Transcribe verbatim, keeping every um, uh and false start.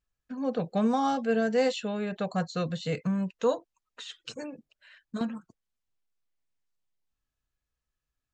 なるほど。ごま油で醤油と鰹節。うんと、なる